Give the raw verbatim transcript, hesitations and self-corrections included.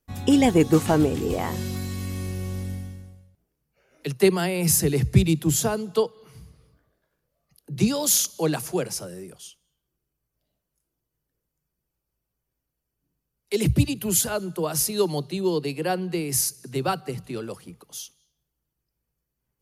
y la de tu familia. El tema es el Espíritu Santo, Dios o la fuerza de Dios. El Espíritu Santo ha sido motivo de grandes debates teológicos.